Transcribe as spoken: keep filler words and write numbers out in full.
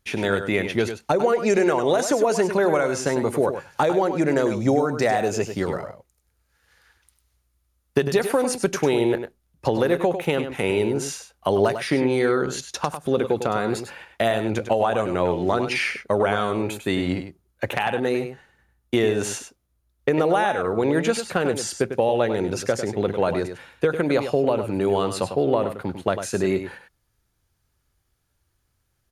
there at the end. She goes, I want you to know, unless it wasn't clear what I was saying before, I want you to know your dad is a hero. The difference between political campaigns, election years, tough political times, and, oh, I don't know, lunch around the academy is, in the latter, when you're just kind of spitballing and discussing political ideas, there can be a whole lot of nuance, a whole lot of complexity.